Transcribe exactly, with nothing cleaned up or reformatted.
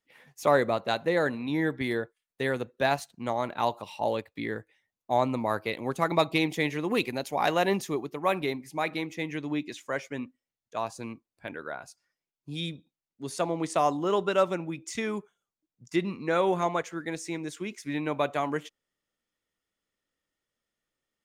Sorry about that. They are near beer. They are the best non-alcoholic beer on the market. And we're talking about game changer of the week. And that's why I led into it with the run game, because my game changer of the week is freshman Dawson Pendergrass. He was someone we saw a little bit of in week two. Didn't know how much we were going to see him this week because we didn't know about Dom Rich.